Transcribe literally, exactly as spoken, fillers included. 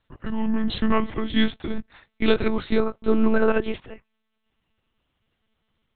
En un mencionar el registre i l'atribució d'un número de registre.